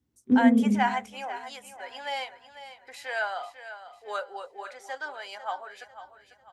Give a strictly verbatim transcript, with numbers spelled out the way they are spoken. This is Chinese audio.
嗯，听起来还挺有意思的，因为因为就是我我我这些论文也好，或者是